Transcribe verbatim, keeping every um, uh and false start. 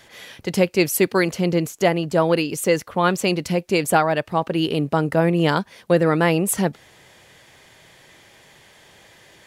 Detective Superintendent Danny Doherty says crime scene detectives are at a property in Bungonia where the remains have